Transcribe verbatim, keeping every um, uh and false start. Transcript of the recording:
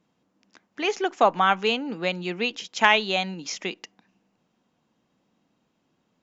Please look for Marvin when you reach Chay Yan Street.